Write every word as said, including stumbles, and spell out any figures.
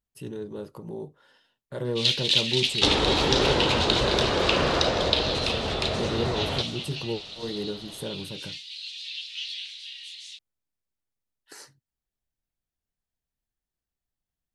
sino es más como armemos acá el cambuche. ¿Sí o qué? Entonces armamos cambuche como, oye, nos instalamos acá.